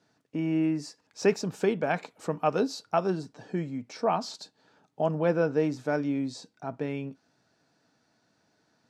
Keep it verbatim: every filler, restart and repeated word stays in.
is seek some feedback from others, others who you trust, on whether these values are being